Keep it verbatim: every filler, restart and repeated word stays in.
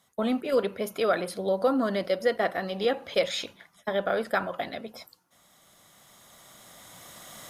ოლიმპიური ფესტივალის ლოგო მონეტებზე დატანილია ფერში, საღებავის გამოყენებით.